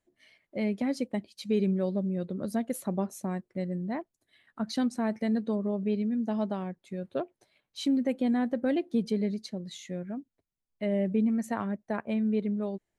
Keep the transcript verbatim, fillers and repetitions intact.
Eee, gerçekten hiç verimli olamıyordum. Özellikle sabah saatlerinde. Akşam saatlerine doğru o verimim daha da artıyordu. Şimdi de genelde böyle geceleri çalışıyorum. Eee, benim mesela hatta en verimli ol